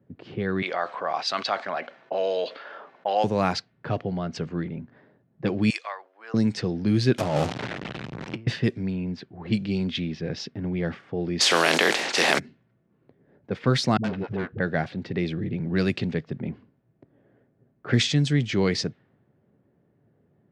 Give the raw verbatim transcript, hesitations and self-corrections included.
carry our cross. I'm talking like all, all the last couple months of reading, that we are willing to lose it all if it means we gain Jesus and we are fully surrendered to him. The first line of the third paragraph in today's reading really convicted me. Christians rejoice at